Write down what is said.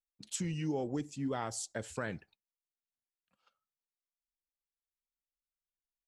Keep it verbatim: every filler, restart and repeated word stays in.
to you or with you as a friend.